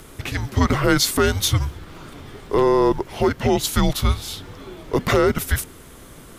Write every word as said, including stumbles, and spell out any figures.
Input has phantom, uh, high pass filters, a pad,